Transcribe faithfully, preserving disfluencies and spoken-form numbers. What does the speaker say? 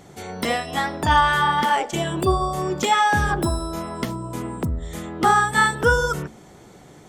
dengan tak jemu-jemu mengangguk